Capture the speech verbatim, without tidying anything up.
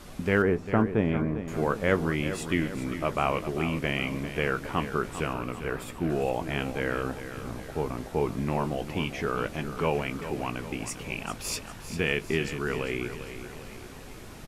There is something for every student about leaving their comfort zone of their school and their quote-unquote normal teacher and going to one of these camps that is really